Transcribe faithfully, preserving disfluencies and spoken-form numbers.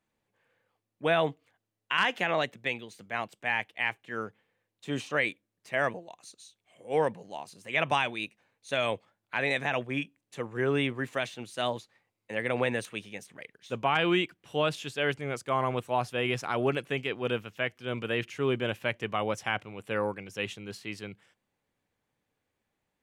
Well, I kind of like the Bengals to bounce back after two straight terrible losses, horrible losses. They got a bye week, so I think they've had a week to really refresh themselves, and they're going to win this week against the Raiders. The bye week plus just everything that's gone on with Las Vegas, I wouldn't think it would have affected them, but they've truly been affected by what's happened with their organization this season.